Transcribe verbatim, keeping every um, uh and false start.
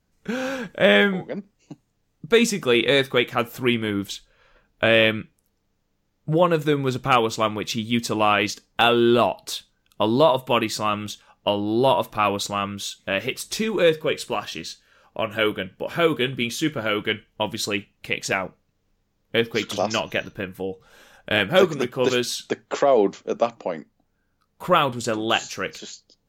um, Morgan. Basically, Earthquake had three moves. Um, one of them was a power slam, which he utilised a lot. A lot of body slams, a lot of power slams. Uh, hits two Earthquake splashes on Hogan. But Hogan, being Super Hogan, obviously kicks out. Earthquake does not get the pinfall. Um, Hogan the, the, recovers. The, the crowd at that point. Crowd was electric. Just